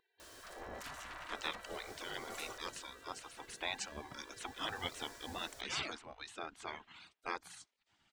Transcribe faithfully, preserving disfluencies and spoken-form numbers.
at that point in time. I mean, that's a, that's a substantial amount. It's a hundred bucks a, a month, basically, is what we said. So that's